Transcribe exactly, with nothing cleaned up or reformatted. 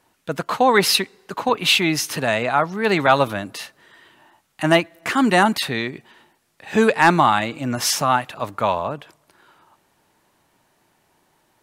But the core issue, the core issues today are really relevant, and they come down to, who am I in the sight of God?